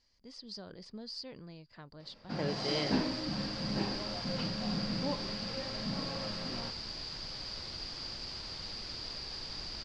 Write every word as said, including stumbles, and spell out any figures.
This result is most certainly accomplished by... Oh, dear. What?